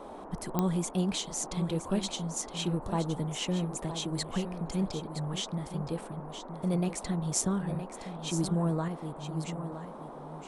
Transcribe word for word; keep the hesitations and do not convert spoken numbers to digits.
But to all his anxious, tender questions, she replied with an assurance that she was quite contented and wished nothing different. And the next time he saw her, she was more lively than usual.